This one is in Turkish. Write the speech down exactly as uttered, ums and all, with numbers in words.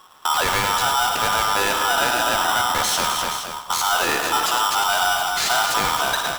I